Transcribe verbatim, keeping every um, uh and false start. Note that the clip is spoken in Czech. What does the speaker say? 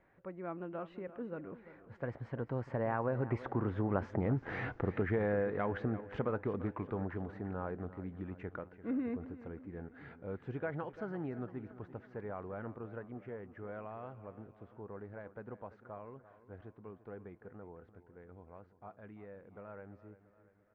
podívám na další epizodu. Dostali jsme se do toho seriálového diskurzu vlastně, protože já už jsem třeba taky odvykl tomu, že musím na jednotlivý díly čekat mm-hmm. dokonce celý týden. Co říkáš na obsazení jednotlivých postav v seriálu? Já jenom prozradím, že Joela, hlavní otcovskou roli, hraje Pedro Pascal, ve hře to byl Troy Baker, nebo respektive jeho hlas, a Ellie je Bella Ramsey.